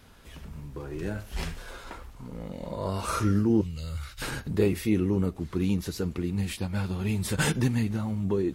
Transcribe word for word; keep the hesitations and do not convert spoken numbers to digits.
Băiatul, ah, lună, de-ai fi lună cuprinsă să împlinești a mea dorință, de mi-ai da un băiețel.